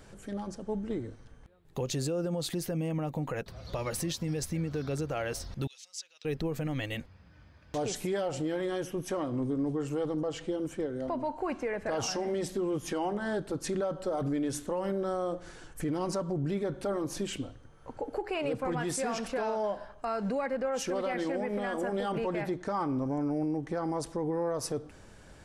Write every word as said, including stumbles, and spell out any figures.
Financa publike. Koçi zgjodhi të mos fliste me emra konkret, pavarësisht investimit të gazetares, duke thënë se ka trajtuar fenomenin. Bashkia është njëri nga institucionet, nuk, nuk është vetëm bashkia në Fier. Po, po kujt i referohen? Ka shumë institucione të cilat administrojnë financa publike të rëndësishme. Ku, ku keni informacion që uh, duart e dorës për t'ja shërbe financat publike? Unë jam politikan, unë nuk jam as prokuror as